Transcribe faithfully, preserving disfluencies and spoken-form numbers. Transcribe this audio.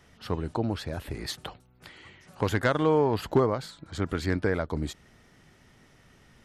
sobre cómo se hace esto. José Carlos Cuevas es el presidente de la Comisión